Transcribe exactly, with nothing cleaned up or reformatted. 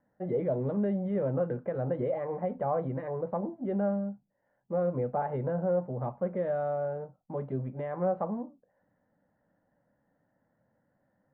Nó dễ gần lắm, nó với mà nó được cái là nó dễ ăn, thấy cho gì nó ăn nó sống, với nó nó mèo ta thì nó phù hợp với cái ờ, môi trường Việt Nam nó sống.